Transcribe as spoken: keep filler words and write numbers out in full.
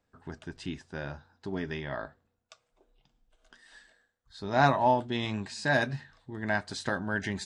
with the teeth uh, the way they are. So that all being said, we're going to have to start merging